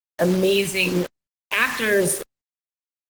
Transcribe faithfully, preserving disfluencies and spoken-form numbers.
amazing actors